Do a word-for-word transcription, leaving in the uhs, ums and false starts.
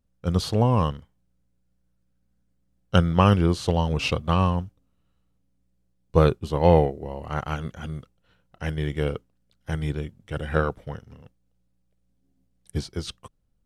in the salon. And mind you, the salon was shut down. But it was like, oh, well, I, I, I, I need to get, I need to get a hair appointment. It's, it's,